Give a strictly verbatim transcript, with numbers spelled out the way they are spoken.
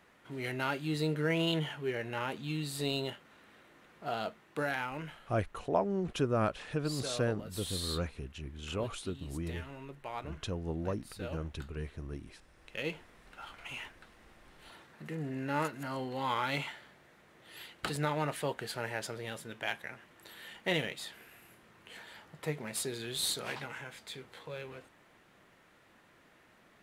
We are not using green. We are not using uh, brown. I clung to that heaven-sent so bit of wreckage, exhausted and weary, the until the light like so. began to break in the east. Okay. Oh man, I do not know why it does not want to focus when I have something else in the background. Anyways, I'll take my scissors so I don't have to play with